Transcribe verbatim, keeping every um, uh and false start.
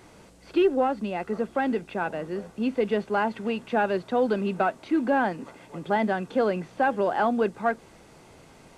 Steve Wozniak is a friend of Chavez's. He said just last week Chavez told him he'd bought two guns and planned on killing several Elmwood Park